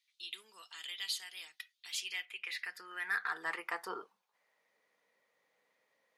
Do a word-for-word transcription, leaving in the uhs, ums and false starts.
Irungo Harrera Sareak hasieratik eskatu duena aldarrikatu du.